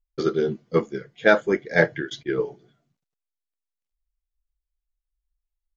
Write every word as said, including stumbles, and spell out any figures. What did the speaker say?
President of the Catholic Actors Guild.